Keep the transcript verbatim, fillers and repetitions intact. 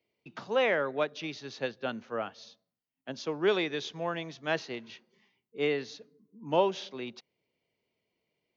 declare what Jesus has done for us. And so really this morning's message is mostly